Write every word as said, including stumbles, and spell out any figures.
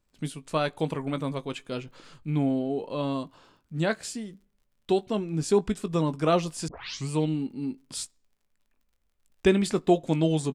В смисъл, това е контраргумент на това, което ще кажа. Но а, някакси Тотнъм не се опитват да надграждат се сезон. Те не мислят толкова много за